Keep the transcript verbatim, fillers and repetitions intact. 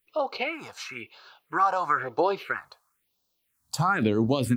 okay if she brought over her boyfriend. Tyler wasn't